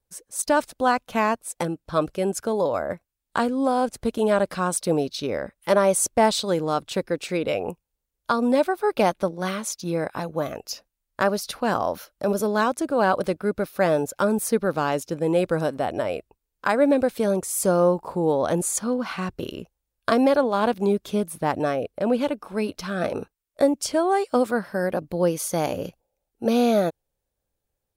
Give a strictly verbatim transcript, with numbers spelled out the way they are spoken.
stuffed black cats, and pumpkins galore. I loved picking out a costume each year, and I especially loved trick-or-treating. I'll never forget the last year I went. I was twelve and was allowed to go out with a group of friends unsupervised in the neighborhood that night. I remember feeling so cool and so happy. I met a lot of new kids that night, and we had a great time. Until I overheard a boy say, "Man,